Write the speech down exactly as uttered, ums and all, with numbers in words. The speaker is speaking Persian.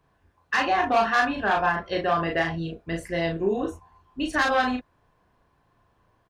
اگر با همین روند ادامه دهیم مثل امروز می توانیم